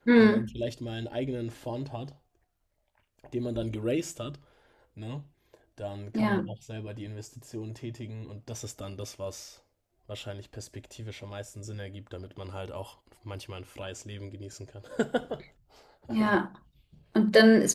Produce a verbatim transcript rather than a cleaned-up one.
und dann Mhm. vielleicht mal einen eigenen Font hat, den man dann geraced hat, ne? Dann kann man Ja. auch selber die Investitionen tätigen und das ist dann das, was wahrscheinlich perspektivisch am meisten Sinn ergibt, damit man halt auch manchmal ein freies Leben genießen kann. Ja. Und dann ist